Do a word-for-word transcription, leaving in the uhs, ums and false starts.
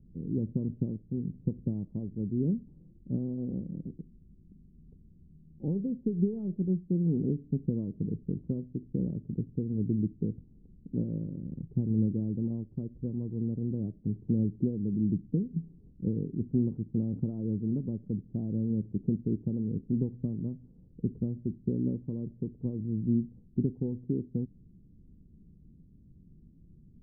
yaşam şartı çok daha fazla diye. Ee, orada işte gay arkadaşlarım, eşcinsel arkadaşlarım, transseksüel arkadaşlarımla birlikte e, kendime geldim. altı ay tren vagonlarında yattım sinerjilerle birlikte. E, ısınmak için Ankara Ayazı'nda başka bir çaren yoktu. Kimseyi tanımıyorsun. doksan'da e, transseksüeller falan çok fazla değil. Bir de korkuyorsun.